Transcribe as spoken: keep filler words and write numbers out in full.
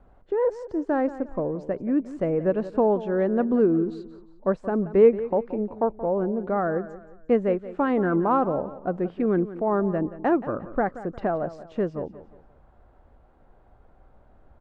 Just as I suppose that you'd say that a soldier in the Blues, or some big hulking corporal in the Guards, is a finer model of the human form than ever Praxiteles chiseled.